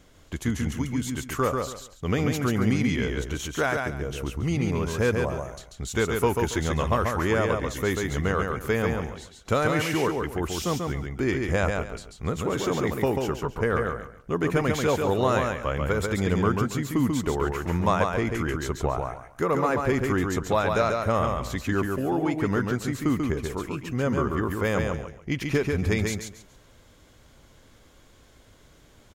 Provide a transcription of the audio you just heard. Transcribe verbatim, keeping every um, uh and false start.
Institutions we used to trust. The mainstream media is distracting us with meaningless headlines instead of focusing on the harsh realities facing American families. Time is short before something big happens, and that's why so many folks are preparing. They're becoming self-reliant by investing in emergency food storage from My Patriot Supply. Go to my patriot supply dot com and secure four-week emergency food kits for each member of your family. Each kit contains